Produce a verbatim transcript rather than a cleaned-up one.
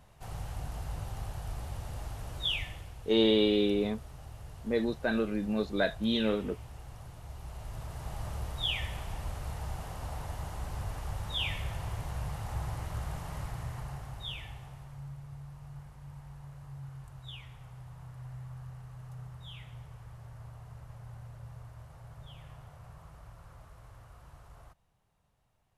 Eh, Me gustan los ritmos latinos. Lo-